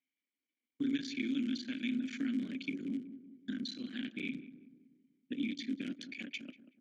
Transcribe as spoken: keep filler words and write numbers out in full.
We miss you and miss having a friend like you, and I'm so happy that you two got to catch up.